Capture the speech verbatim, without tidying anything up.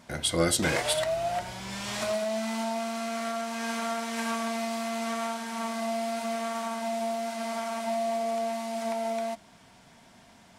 And so that's next.